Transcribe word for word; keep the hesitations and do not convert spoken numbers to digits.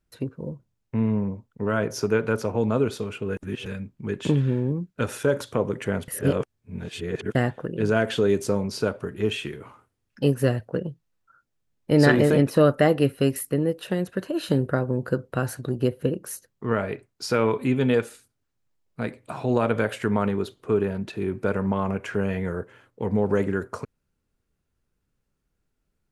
people. Mm, right. So that that's a whole nother socialization which hmm affects public transportation initiator Exactly. is actually its own separate issue. Exactly. And So I, you and, and think, so if that get fixed, then the transportation problem could possibly get fixed. right. So even if like a whole lot of extra money was put into better monitoring or or more regular